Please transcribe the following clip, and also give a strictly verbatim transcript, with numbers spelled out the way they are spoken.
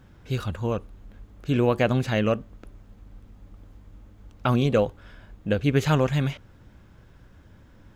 พี่ขอโทษพี่รู้ว่าแกต้องใช้รถเอางี้เดี๋ยวเดี๋ยวพี่ไปเช่ารถให้ไหม